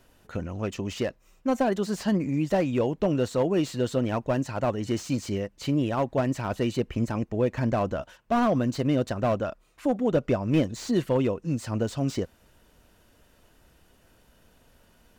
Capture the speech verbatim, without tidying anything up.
可能会出现。那再来就是趁鱼在游动的时候，喂食的时候，你要观察到的一些细节，请你要观察这一些平常不会看到的，包含我们前面有讲到的腹部的表面是否有异常的充血，